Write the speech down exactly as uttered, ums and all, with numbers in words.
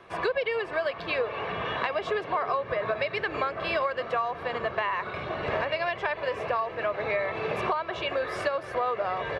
Scooby-Doo is really cute. I wish it was more open, but maybe the monkey or the dolphin in the back. I think I'm gonna try for this dolphin over here. This claw machine moves so slow though.